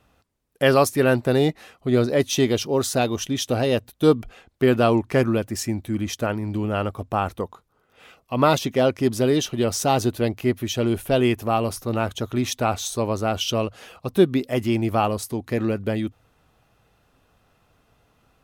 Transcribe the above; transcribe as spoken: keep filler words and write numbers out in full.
Ez azt jelentené, hogy az egységes országos lista helyett több, például kerületi szintű listán indulnának a pártok. A másik elképzelés, hogy a százötven képviselő felét választanák csak listás szavazással, a többi egyéni választókerületben jut.